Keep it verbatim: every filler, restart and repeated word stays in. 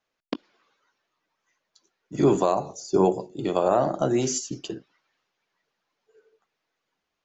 Yuba tuɣ yebɣa ad yessikel.